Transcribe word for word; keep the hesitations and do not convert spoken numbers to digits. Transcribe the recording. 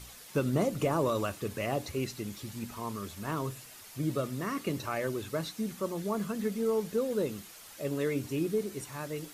The Met Gala left a bad taste in Keke Palmer's mouth. Reba McEntire was rescued from a one hundred year old building, and Larry David is having